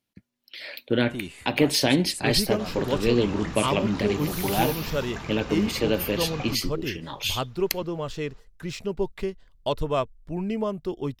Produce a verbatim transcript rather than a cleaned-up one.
Durant aquests anys ha estat portaveu del grup parlamentari popular en la Comissió d'Afers Institucionals. Bhadrapada মাসের কৃষ্ণপক্ষে অথবা পূর্ণিমান্ত